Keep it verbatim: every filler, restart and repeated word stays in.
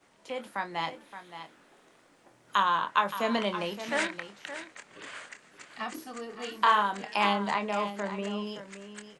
from that uh, our feminine nature. Absolutely. Um, and I know for me,